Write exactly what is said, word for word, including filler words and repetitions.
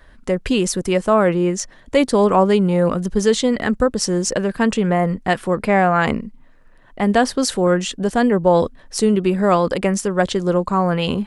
their peace with the authorities, they told all they knew of the position and purposes of their countrymen at Fort Caroline. And thus was forged the thunderbolt soon to be hurled against the wretched little colony.